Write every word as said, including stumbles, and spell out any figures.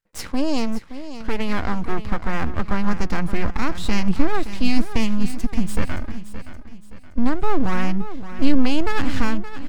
between creating your own group program or going with a done for you option, here are a few things to consider. Number one, you may not have